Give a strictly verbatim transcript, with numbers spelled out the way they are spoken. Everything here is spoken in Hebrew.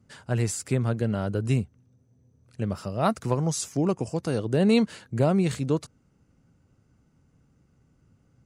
על הסכם הגנה הדדי. למחרת כבר נוספו לכוחות הירדנים גם יחידות